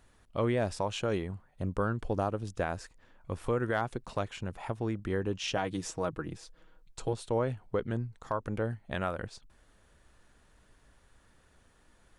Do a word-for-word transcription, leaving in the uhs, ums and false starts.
Oh yes, I'll show you. And Byrne pulled out of his desk a photographic collection of heavily bearded, shaggy celebrities. Tolstoy, Whitman, Carpenter, and others.